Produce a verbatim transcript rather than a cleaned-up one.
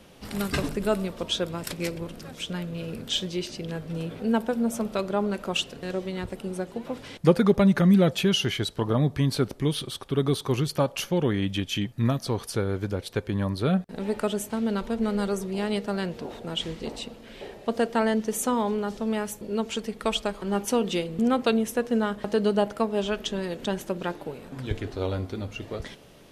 No to w tygodniu potrzeba tych jogurtów, przynajmniej trzydzieści na dni. Na pewno są to ogromne koszty robienia takich zakupów. Dlatego pani Kamila cieszy się z programu pięćset plus, z którego skorzysta czworo jej dzieci. Na co chce wydać te pieniądze? Wykorzystamy na pewno na rozwijanie talentów naszych dzieci. Bo te talenty są, natomiast no, przy tych kosztach na co dzień, no to niestety na te dodatkowe rzeczy często brakuje. Jakie talenty na przykład?